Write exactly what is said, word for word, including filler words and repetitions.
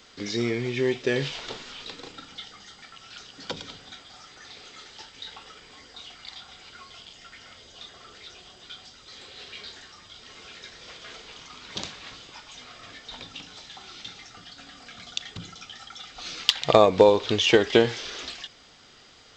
See him? He's right there. Uh, boa constrictor.